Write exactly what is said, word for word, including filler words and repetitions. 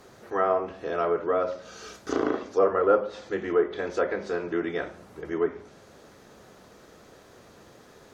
around, and I would rest, flutter my lips, maybe wait ten seconds and do it again. Maybe wait